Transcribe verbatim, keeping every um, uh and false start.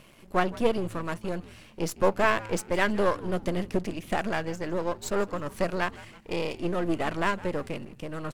Cualquier información es poca, esperando no tener que utilizarla, desde luego, solo conocerla eh, y no olvidarla, pero que, que no nos